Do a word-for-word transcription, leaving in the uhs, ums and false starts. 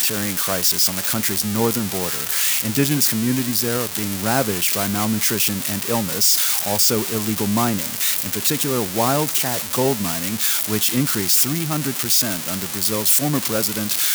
humanitarian crisis on the country's northern border. Indigenous communities there are being ravaged by malnutrition and illness, also illegal mining, in particular wildcat gold mining, which increased three hundred percent under Brazil's former president,